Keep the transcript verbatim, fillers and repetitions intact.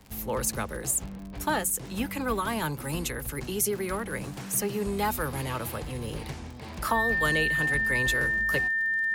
floor scrubbers. Plus, you can rely on Grainger for easy reordering, so you never run out of what you need. Call one eight hundred Grainger, click